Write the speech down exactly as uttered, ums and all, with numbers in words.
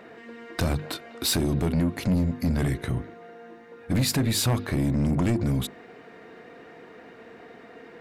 Tat se je obrnil k njim in rekel: Vi ste visoke in ugledne